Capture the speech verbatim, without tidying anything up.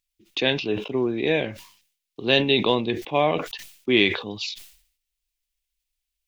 gently through the air, landing on the parked vehicles.